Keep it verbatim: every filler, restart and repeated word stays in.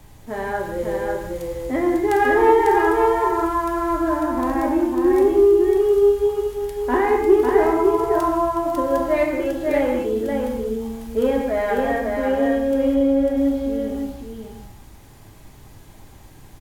have it, have it, and I have a hiding dream. I did all to a very lady, lady, if I